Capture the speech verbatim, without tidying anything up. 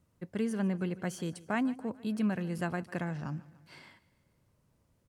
призваны были посеять панику и деморализовать горожан.